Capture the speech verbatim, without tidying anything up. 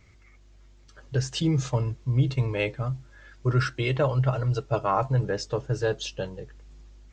Das Team von "Meeting Maker" wurde später unter einem separaten Investor verselbstständigt.